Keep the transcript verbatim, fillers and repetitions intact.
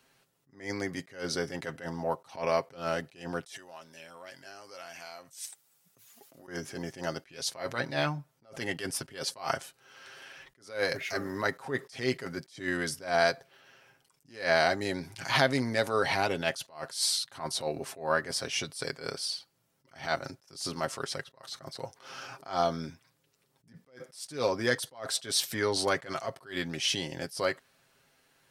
mainly because I think I've been more caught up in a game or two on there right now than I have with anything on the P S five right now. Nothing against the P S five. Because I, sure. I mean, my quick take of the two is that, yeah, I mean, having never had an Xbox console before, I guess I should say this. I haven't. This is my first Xbox console. Um, but still, the Xbox just feels like an upgraded machine. It's like